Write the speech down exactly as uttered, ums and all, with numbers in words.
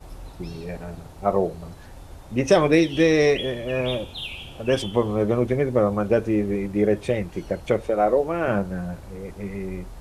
qui a, a Roma. Diciamo, dei, dei, eh, adesso poi mi è venuto in mente, però mangiati di, di recenti, carciofi alla romana e, e